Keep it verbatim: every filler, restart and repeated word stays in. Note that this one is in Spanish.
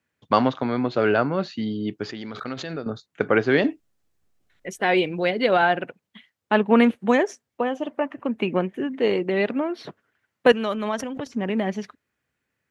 Vamos, comemos, hablamos y pues seguimos conociéndonos. ¿Te parece bien? Está bien, voy a llevar alguna, inf- voy a, s- voy a hacer práctica contigo antes de, de vernos. Pues no, no va a ser un cuestionario ni nada, es